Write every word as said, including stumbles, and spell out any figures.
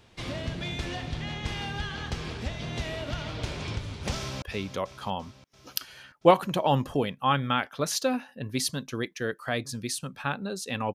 p dot com. Welcome to On Point. I'm Mark Lister, Investment Director at Craigs Investment Partners, and I'll